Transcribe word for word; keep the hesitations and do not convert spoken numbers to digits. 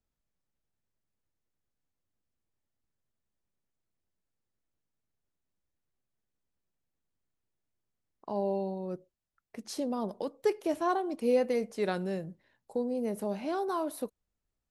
어, 그치만 어떻게 사람이 돼야 될지라는 고민에서 헤어나올 수가